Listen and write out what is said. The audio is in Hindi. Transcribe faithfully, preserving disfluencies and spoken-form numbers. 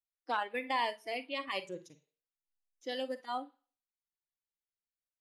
कार्बन डाइऑक्साइड या हाइड्रोजन? चलो बताओ।